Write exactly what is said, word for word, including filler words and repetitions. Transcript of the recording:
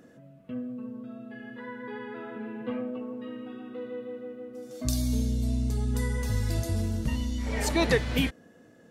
It's good that people